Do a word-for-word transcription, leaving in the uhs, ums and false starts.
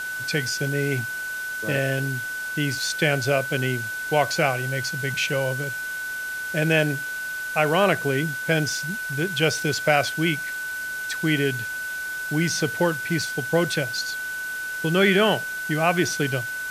He takes the knee, right. and he stands up and he walks out. He makes a big show of it. And then, ironically, Pence, th- just this past week, tweeted, "We support peaceful protests." Well, no, you don't. You obviously don't.